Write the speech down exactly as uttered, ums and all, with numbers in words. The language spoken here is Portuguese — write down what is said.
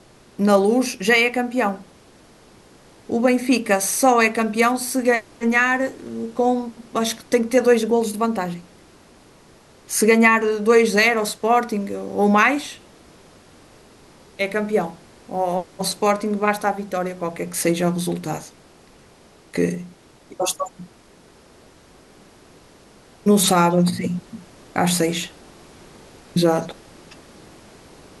na Luz, já é campeão. O Benfica só é campeão se ganhar eh, com, acho que tem que ter dois golos de vantagem. Se ganhar dois zero ao Sporting ou mais, é campeão. Ao, ao Sporting basta a vitória, qualquer que seja o resultado. Que eles estão no sábado, sim, às seis. Exato.